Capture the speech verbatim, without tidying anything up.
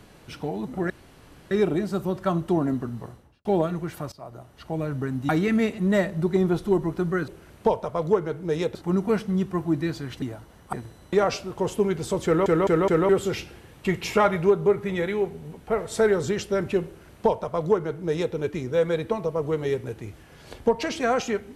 shkollë, kur e i rrinë se thot kam turnin për të bërë. Shkolla nuk është fasada, shkolla është brendi. A jemi ne duke investuar për këtë brez? Po, ta paguaj me, me jetë. Po nuk është një përkujdesë e shtia. Jashtë kostumit të sociologës është që çfarë duhet bërë këtij njeriu, për seriozisht them që po, ta paguaj me, me jetën e tij dhe e meriton ta paguaj me jetën e tij. Por çështja është që